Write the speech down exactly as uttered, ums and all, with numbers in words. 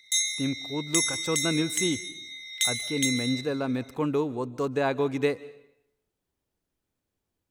ನಿಮ್ ಕೂದ್ಲು ಕಚ್ಚೋದ್ನ ನಿಲ್ಸಿ. ಅದ್ಕೆ ನಿಮ್ ಎಂಜ್ಲೆಲ್ಲ ಮೆತ್ಕೊಂಡು ಒದ್ದೊದ್ದೆ ಆಗೋಗಿದೆ.